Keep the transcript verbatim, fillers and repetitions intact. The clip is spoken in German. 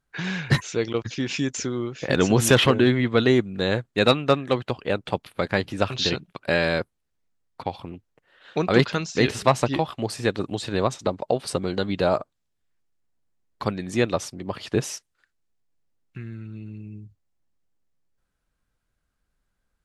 Das wäre, glaube ich, viel, viel zu, Ja, viel du musst zu, ja schon äh, irgendwie überleben, ne? Ja, dann, dann glaube ich doch eher einen Topf, weil kann ich die Sachen direkt anstatt. äh, kochen. Aber Und wenn du ich, kannst wenn ich dir das Wasser die, koche, muss ich ja, muss ich ja den Wasserdampf aufsammeln, dann wieder kondensieren lassen. Wie mache ich das? mh,